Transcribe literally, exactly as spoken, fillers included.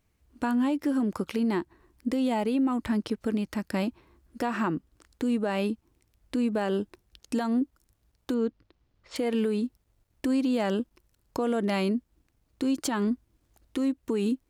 बाङाइ गोहोम खोख्लैना दैयारि मावथांखिफोरनि थाखाय गाहाम तुईबाई, तुईबाल, त्लंग, तुत, सेरलुई, तुईरियाल, कल'डाइन, तुईचां, तुईपुई,